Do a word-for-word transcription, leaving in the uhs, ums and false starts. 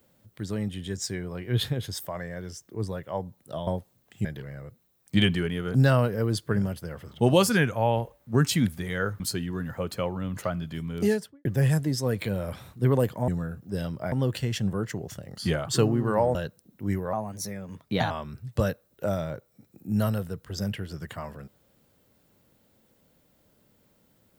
Brazilian Jiu-Jitsu. Like it was, it was just funny. I just was like, I'll, I'll, you didn't do any of it. You didn't do any of it? No, it was pretty much there for the. Well, wasn't it all? Weren't you there? So you were in your hotel room trying to do moves. Yeah, it's weird. They had these like, uh, they were like on humor them on location virtual things. Yeah. So we were all at, we were all on Zoom. Yeah. Um, but uh, none of the presenters of the conference.